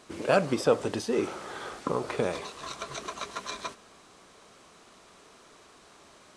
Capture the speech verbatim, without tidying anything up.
That'd be something to see. Okay.